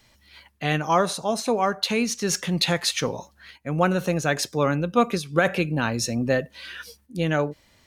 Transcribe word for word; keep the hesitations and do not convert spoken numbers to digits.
And our, also our taste is contextual. And one of the things I explore in the book is recognizing that, you know,